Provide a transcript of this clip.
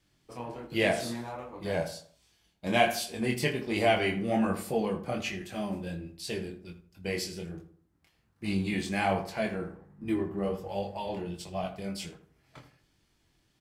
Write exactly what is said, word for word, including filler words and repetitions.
Folder that yes. Instrument out of? Okay. Yes. And that's and they typically have a warmer, fuller, punchier tone than say the, the, the basses that are being used now with tighter, newer growth alder that's a lot denser.